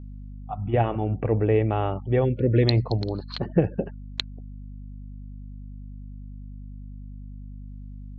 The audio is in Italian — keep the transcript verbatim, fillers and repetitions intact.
Abbiamo un problema, abbiamo un problema in comune.